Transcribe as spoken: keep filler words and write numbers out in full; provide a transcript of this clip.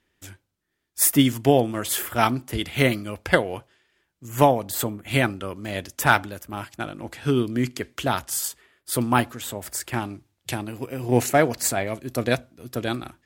Steve Ballmers framtid hänger på vad som händer med tabletmarknaden och hur mycket plats som Microsoft kan, kan roffa åt sig av, utav, det, utav denna.